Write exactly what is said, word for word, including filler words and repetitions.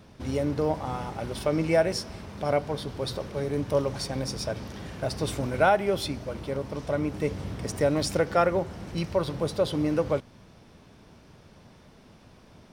Pidiendo a, a los familiares para, por supuesto, apoyar en todo lo que sea necesario. Gastos funerarios y cualquier otro trámite que esté a nuestro cargo y, por supuesto, asumiendo cualquier